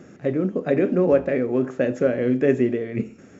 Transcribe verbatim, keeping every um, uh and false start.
I don't know I don't know what type of works ah so I every time say that only